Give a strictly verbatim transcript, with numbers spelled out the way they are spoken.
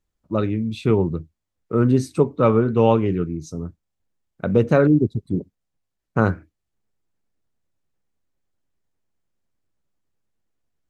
gibi bir şey oldu. Öncesi çok daha böyle doğal geliyordu insana. Ya Beter'in de çok iyi. Ha,